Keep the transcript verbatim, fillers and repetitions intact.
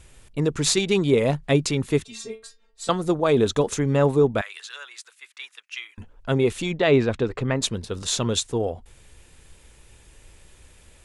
In the preceding year, eighteen fifty-six, some of the whalers got through Melville Bay as early as the fifteenth of June, only a few days after the commencement of the summer's thaw.